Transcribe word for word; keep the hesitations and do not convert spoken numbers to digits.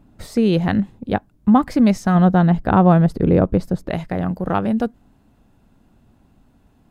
siihen. Ja maksimissaan otan ehkä avoimesta yliopistosta ehkä jonkun ravinto